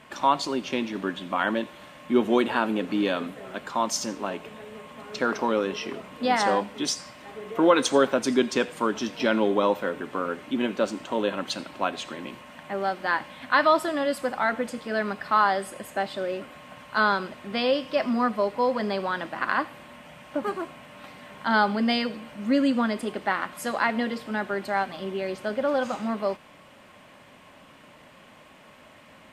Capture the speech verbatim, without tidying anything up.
constantly change your bird's environment, you avoid having it be a, a constant like territorial issue. Yeah. And so just for what it's worth, that's a good tip for just general welfare of your bird, even if it doesn't totally one hundred percent apply to screaming. I love that. I've also noticed with our particular macaws especially, um, they get more vocal when they want a bath. um, when they really want to take a bath. So I've noticed when our birds are out in the aviaries, they'll get a little bit more vocal.